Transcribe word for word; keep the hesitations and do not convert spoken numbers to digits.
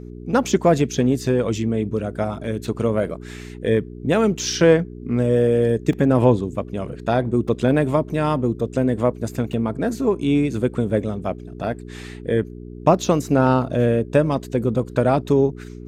Na przykładzie pszenicy ozimej buraka cukrowego. Miałem trzy typy nawozów wapniowych, tak? Był to tlenek wapnia, był to tlenek wapnia z tlenkiem magnezu i zwykły węglan wapnia, tak? Patrząc na temat tego doktoratu,